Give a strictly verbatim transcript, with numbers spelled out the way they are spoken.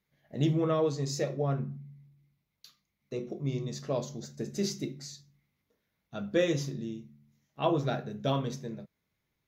And even when I was in set one, they put me in this class called statistics. And basically, I was like the dumbest in the